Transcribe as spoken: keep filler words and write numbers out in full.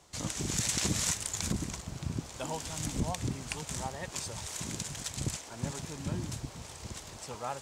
The whole time he was walking, he was looking right at me, so I never could move until right at